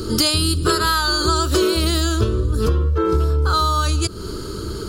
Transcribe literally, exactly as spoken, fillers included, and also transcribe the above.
date, but I love him. Oh, yeah.